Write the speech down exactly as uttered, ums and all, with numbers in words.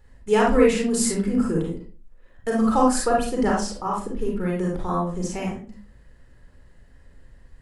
The operation was soon concluded, and Lecoq swept the dust off the paper into the palm of his hand.